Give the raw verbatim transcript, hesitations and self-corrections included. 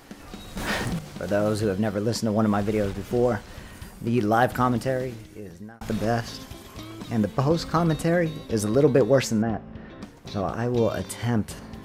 For those who have never listened to one of my videos before, the live commentary is not the best, and the post commentary is a little bit worse than that. So I will attempt